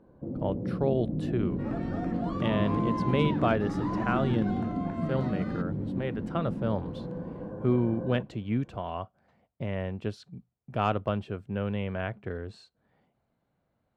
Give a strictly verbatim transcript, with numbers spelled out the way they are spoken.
called Troll two. And it's made by this Italian filmmaker who's made a ton of films, who went to Utah and just got a bunch of no-name actors